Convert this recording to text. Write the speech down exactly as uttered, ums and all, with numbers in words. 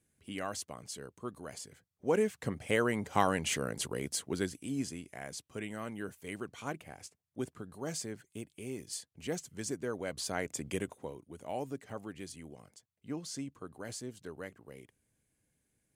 P R sponsor, Progressive. What if comparing car insurance rates was as easy as putting on your favorite podcast? With Progressive, it is. Just visit their website to get a quote with all the coverages you want. You'll see Progressive's direct rate.